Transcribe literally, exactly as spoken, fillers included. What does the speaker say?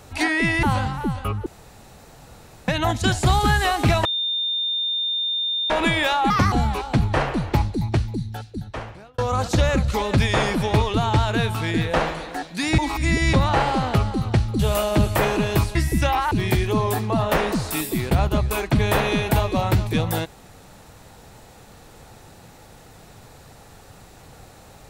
E non c'è sole neanche a via. E allora cerco di volare via, di via. Già che respirare ormai si dirada perché davanti a me